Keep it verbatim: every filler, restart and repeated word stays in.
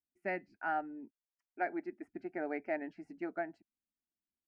said, um, like we did this particular weekend, and she said, you're going to